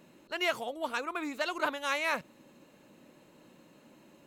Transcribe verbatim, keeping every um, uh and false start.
แล้วเนี่ยของกูหายกูต้องไปพรีเซนต์แล้วกูทำยังไงอะ